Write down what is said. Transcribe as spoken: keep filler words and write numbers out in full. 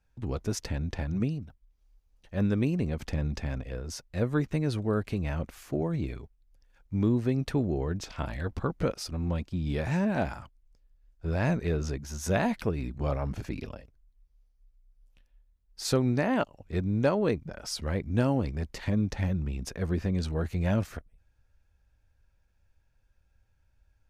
What does ten ten mean? And the meaning of ten ten is everything is working out for you, moving towards higher purpose. And I'm like, yeah, that is exactly what I'm feeling. So now, in knowing this, right, knowing that ten ten means everything is working out for me,